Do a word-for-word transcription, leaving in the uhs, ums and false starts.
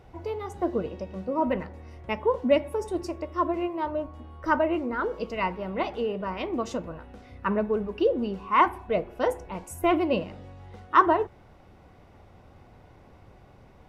একটাই নাস্তা করি, এটা কিন্তু হবে না। দেখো ব্রেকফাস্ট হচ্ছে একটা খাবারের নামের খাবারের নাম, এটার আগে আমরা এ বা এন বসাবো না, আমরা বলবো কি we have breakfast at seven A M. আবার